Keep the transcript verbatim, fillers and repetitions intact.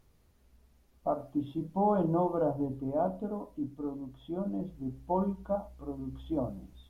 Participó en obras de teatro y producciones de Polka Producciones.